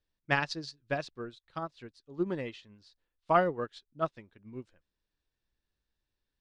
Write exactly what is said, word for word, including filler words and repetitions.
Masses, vespers, concerts, illuminations, fireworks, nothing could move him.